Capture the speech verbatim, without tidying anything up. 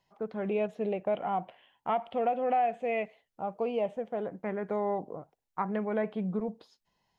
तो third year से लेकर आप आप थोड़ा थोड़ा ऐसे अ, कोई ऐसे पहले, पहले तो आपने बोला कि ग्रुप्स